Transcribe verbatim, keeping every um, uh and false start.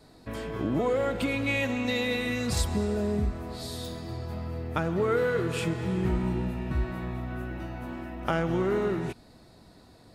Working in this place, I worship you. I worship